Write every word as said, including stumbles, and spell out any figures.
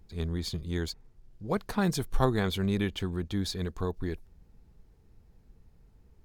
in recent years. What kinds of programs are needed to reduce inappropriate